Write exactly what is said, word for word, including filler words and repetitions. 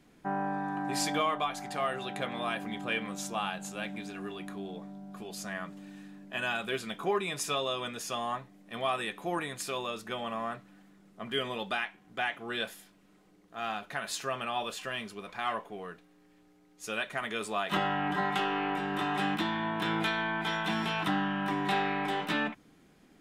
These cigar box guitars really come to life when you play them on the slide, so that gives it a really cool, cool sound. And uh, there's an accordion solo in the song, and while the accordion solo is going on, I'm doing a little back back riff, uh, kind of strumming all the strings with a power chord. So that kind of goes like.